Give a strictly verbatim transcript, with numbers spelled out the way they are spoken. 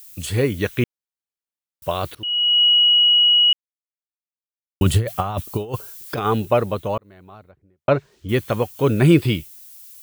मुझे यकीन बाथरूम मुझे आपको काम पर बतौर मेहमान रखने पर यह तवक्को नहीं थी।